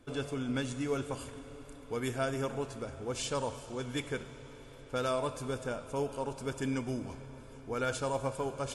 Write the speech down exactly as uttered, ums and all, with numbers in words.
درجة المجد والفخر، وبهذه الرتبة والشرف والذكر فلا رتبة فوق رتبة النبوة، ولا شرف فوق